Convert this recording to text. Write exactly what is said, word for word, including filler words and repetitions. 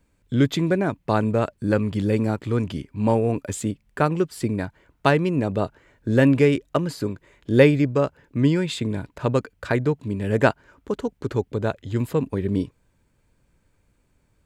ꯂꯨꯆꯤꯡꯕꯅ ꯄꯥꯟꯕ ꯂꯝꯒꯤ ꯂꯩꯉꯥꯛꯂꯣꯟꯒꯤ ꯃꯑꯣꯡ ꯑꯁꯤ ꯀꯥꯡꯂꯨꯞꯁꯤꯡꯅ ꯄꯥꯏꯃꯤꯟꯅꯕ, ꯂꯟꯒꯩ ꯑꯃꯁꯨꯡ ꯂꯩꯔꯤꯕ ꯃꯤꯑꯣꯏꯁꯤꯡꯅ ꯊꯕꯛ ꯈꯥꯏꯗꯣꯛꯃꯤꯟꯅꯔꯒ ꯄꯣꯠꯊꯣꯛ ꯄꯨꯊꯣꯛꯄꯗ ꯌꯨꯝꯐꯝ ꯑꯣꯏꯔꯝꯃꯤ꯫